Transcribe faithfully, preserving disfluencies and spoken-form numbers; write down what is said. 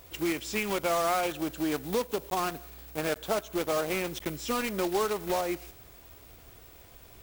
which we have seen with our eyes, which we have looked upon and have touched with our hands concerning the word of life,